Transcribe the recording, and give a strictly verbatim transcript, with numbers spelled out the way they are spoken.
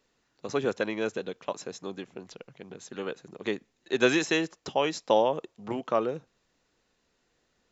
Oh, so she was telling us that the clouds has no difference, right? Okay, the silhouettes. Okay, does it say toy store blue color?